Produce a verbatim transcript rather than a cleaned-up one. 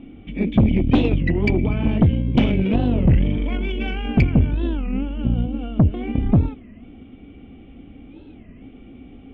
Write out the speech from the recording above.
Into your bosom worldwide. One love. One love.